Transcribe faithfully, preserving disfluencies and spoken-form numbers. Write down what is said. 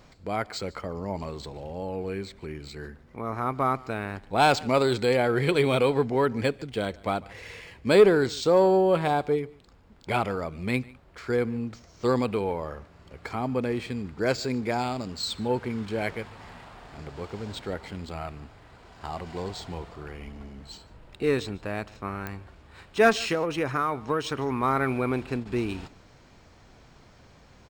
Box of Coronas will always please her. Well, how about that? Last Mother's Day, I really went overboard and hit the jackpot. Made her so happy. Got her a mink-trimmed Thermidor, a combination dressing gown and smoking jacket, and a book of instructions on how to blow smoke rings. Isn't that fine? Just shows you how versatile modern women can be.